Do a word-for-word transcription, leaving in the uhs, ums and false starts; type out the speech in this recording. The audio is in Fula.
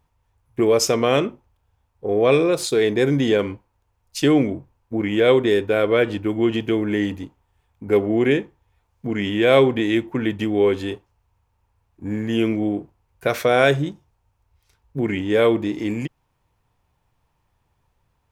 dow asaman walla so e nder ndiyam cewngu ɓuri yawde e dabaji dogoji dow leydi. Gaɓure ɓuri yawde e kulle diwoje. Lingu kafahi ɓuri yawde e li